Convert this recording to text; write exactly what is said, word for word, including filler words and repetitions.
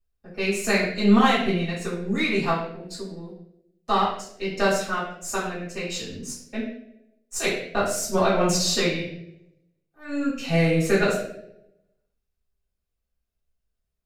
Okay, so in my opinion, it's a really helpful tool, but it does have some limitations. Okay, so that's what I wanted to show you. Okay, so that's